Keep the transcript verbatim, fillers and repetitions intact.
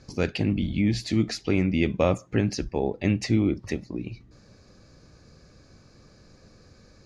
that can be used to explain the above principle intuitively.